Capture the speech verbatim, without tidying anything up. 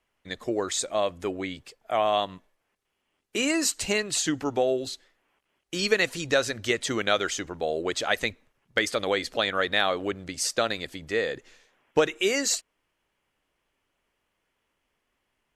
in the course of the week. Um, is ten Super Bowls, even if he doesn't get to another Super Bowl, which I think based on the way he's playing right now, it wouldn't be stunning if he did, but is